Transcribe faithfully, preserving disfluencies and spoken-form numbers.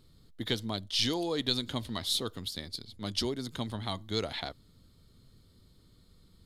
Because my joy doesn't come from my circumstances. My joy doesn't come from how good I have.